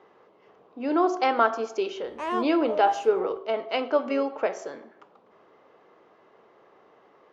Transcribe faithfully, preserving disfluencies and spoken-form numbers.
Eunos M R T Station, New Industrial Road and Anchorvale Crescent.